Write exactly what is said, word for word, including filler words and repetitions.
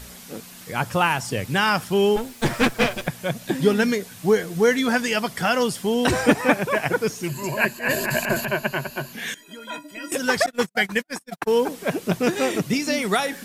A classic. Nah, fool. Yo, let me. Where Where do you have the avocados, fool? At the supermarket. Yo, your kale selection looks magnificent, fool. These ain't right.